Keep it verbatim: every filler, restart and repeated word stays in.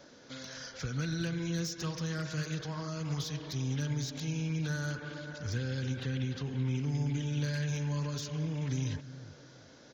فمن لم يستطع فإطعام ستين مسكينا ذلك لتؤمنوا بالله ورسوله